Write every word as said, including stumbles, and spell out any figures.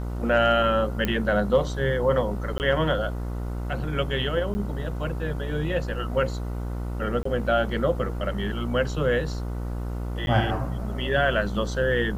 una merienda a las doce, bueno, creo que le llaman a, a lo que yo llamo mi comida fuerte de mediodía es el almuerzo, pero él me comentaba que no, pero para mí el almuerzo es eh, bueno. comida a las doce de,